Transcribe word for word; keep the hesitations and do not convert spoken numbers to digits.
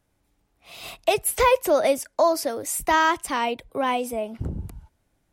Its title is also "Startide Rising".